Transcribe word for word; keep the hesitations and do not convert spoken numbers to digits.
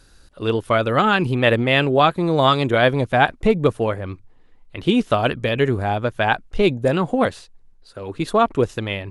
A little farther on, he met a man walking along and driving a fat pig before him, and he thought it better to have a fat pig than a horse, so he swapped with the man.